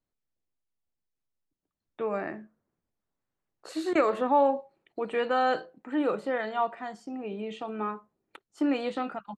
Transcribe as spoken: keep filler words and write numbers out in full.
对。其实有时候我觉得不是有些人要看心理医生吗？心理医生可能